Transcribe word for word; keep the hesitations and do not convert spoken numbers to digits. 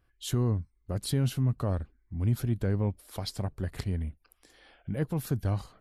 So, wat sê ons vir mekaar? Moenie vir die duiwel vasdra plek gee nie. En ek wil vandag